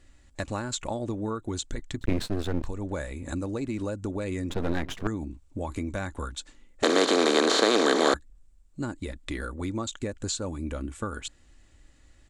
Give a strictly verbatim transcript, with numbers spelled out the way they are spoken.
At last all the work was picked to pieces and put away, and the lady led the way into the next room, walking backwards, and making the insane remark, "Not yet, dear, we must get the sewing done first."